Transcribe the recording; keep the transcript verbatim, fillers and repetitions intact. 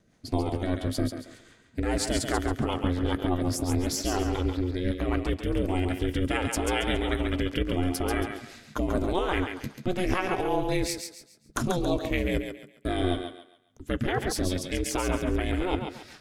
smaller characters. And I start scrapping problems and not over this line. You're still going to do go and do doodle line if you do that. So I didn't want to do doodle line, so I go over the line. But they had all these co-located uh, repair facilities inside of their main hub.